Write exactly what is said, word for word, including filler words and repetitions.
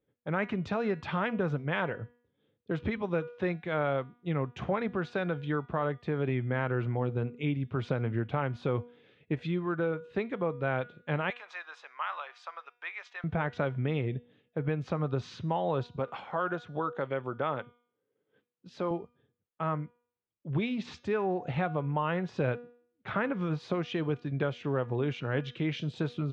And I can tell you time doesn't matter. There's people that think, uh, you know, twenty percent of your productivity matters more than eighty percent of your time. So if you were to think about that, and I can say this in my life, some of the biggest impacts I've made have been some of the smallest but hardest work I've ever done. So um, we still have a mindset kind of associated with the Industrial Revolution. Our education system's